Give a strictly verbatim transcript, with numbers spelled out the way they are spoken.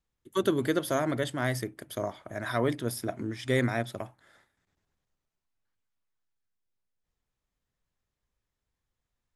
كتب وكده بصراحة ما جاش معايا سكة بصراحة، يعني حاولت بس لا مش جاي معايا بصراحة.